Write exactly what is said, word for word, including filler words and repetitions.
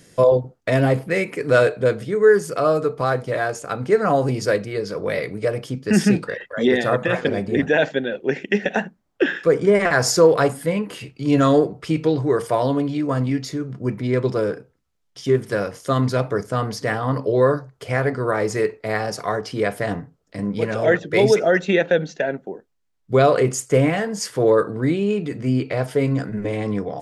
Oh, and I think the the viewers of the podcast, I'm giving all these ideas away. We got to keep this secret, right? It's Yeah, our private definitely, idea. definitely. Yeah. But yeah, so I think, you know, people who are following you on YouTube would be able to give the thumbs up or thumbs down or categorize it as R T F M. And, you What's R know, what would basic, R T F M stand for? well, it stands for Read the Effing Manual.